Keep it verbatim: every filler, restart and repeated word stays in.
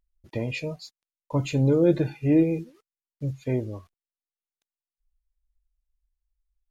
intentions, continued hearing in favor.